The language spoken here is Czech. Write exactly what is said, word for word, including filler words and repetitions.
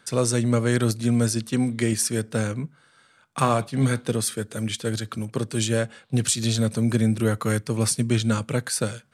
celá zajímavý rozdíl mezi tím gay světem a tím heterosvětem, když tak řeknu, protože mně přijde, že na tom Grindru jako je to vlastně běžná praxe.